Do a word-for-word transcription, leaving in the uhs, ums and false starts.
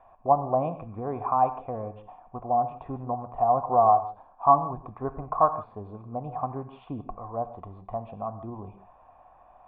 One lank and very high carriage, with longitudinal metallic rods, hung with the dripping carcasses of many hundred sheep, arrested his attention unduly.